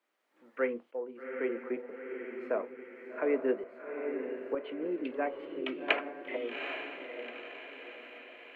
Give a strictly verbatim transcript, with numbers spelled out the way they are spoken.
bring police pretty quickly. So, how you do this? What you need is actually a